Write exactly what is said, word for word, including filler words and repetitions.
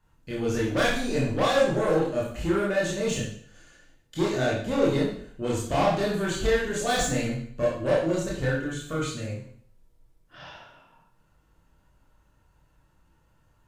It was a wacky and wild world of pure imagination. G- uh, Gilligan was Bob Denver's character's last name, but what was the character's first name?